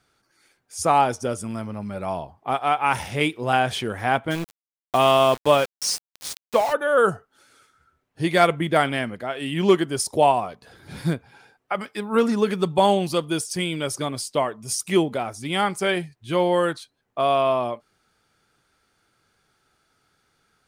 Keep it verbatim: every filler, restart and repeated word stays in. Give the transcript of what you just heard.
size doesn't limit them at all. I, I, I hate last year happened, uh, but starter, he got to be dynamic. I, you look at this squad. I mean, really look at the bones of this team that's going to start. The skill guys, Deontay, George, uh,